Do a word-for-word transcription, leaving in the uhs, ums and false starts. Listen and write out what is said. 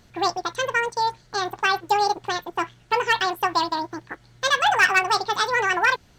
great. We've had tons of volunteers and supplies donated to plants, and so from the heart, I am so very, very thankful. And I've learned a lot along the way because, as you all know, I'm a water